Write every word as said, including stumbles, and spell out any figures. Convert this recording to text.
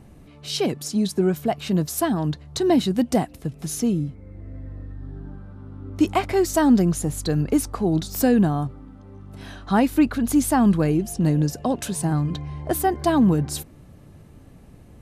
Ships use the reflection of sound to measure the depth of the sea. The echo sounding system is called sonar. High-frequency sound waves, known as ultrasound, are sent downwards